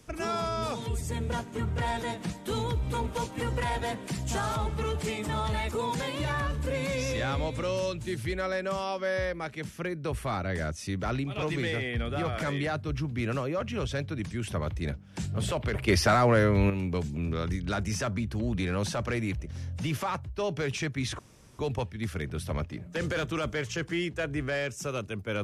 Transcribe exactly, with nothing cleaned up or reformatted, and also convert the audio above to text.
No! Mi sembra più breve, tutto un po' più breve. Ciao Brutinone come gli altri. Siamo pronti fino alle nove. Ma che freddo fa, ragazzi, all'improvviso. Ma no, di meno, dai. Io ho cambiato giubbino. No, io oggi lo sento di più stamattina. Non so perché, sarà un, un, la disabitudine, non saprei dirti. Di fatto percepisco un po' più di freddo stamattina. Temperatura percepita diversa da temperatura